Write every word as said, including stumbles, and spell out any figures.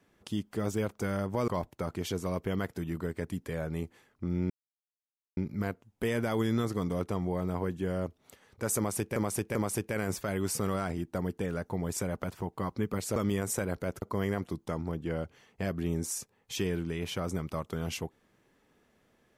kik azért valahogy kaptak, és ez alapján meg tudjuk őket ítélni. Mert például én azt gondoltam volna, hogy teszem azt, hogy teszem azt, hogy, teszem azt, hogy Terence Fergusonról elhittem, hogy tényleg komoly szerepet fog kapni. Persze valamilyen szerepet, akkor még nem tudtam, hogy Abrams sérülése az nem tart olyan sok